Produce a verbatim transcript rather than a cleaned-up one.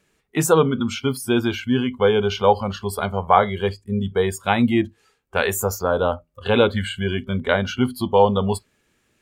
Ist aber mit einem Schliff sehr, sehr schwierig, weil ja der Schlauchanschluss einfach waagerecht in die Base reingeht. Da ist das leider relativ schwierig, einen geilen Schliff zu bauen. Da muss